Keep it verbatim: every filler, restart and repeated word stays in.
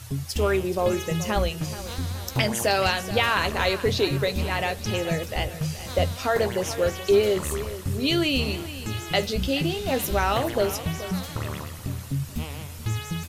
story we've always been telling. And so, um, yeah, I, I appreciate you bringing that up, Taylor, that, that part of this work is really educating as well, those